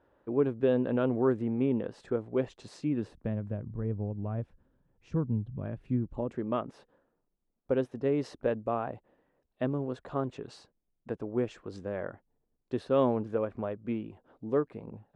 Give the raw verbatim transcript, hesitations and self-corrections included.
It would have been an unworthy meanness to have wished to see the span of that brave old life shortened by a few paltry months. But as the days sped by, Emma was conscious that the wish was there, disowned though it might be, lurking